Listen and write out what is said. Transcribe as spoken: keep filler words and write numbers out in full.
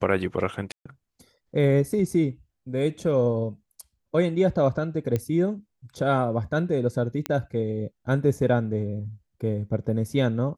por allí, por Argentina. Eh, sí, sí. De hecho, hoy en día está bastante crecido. Ya bastante de los artistas que antes eran de, que pertenecían, ¿no?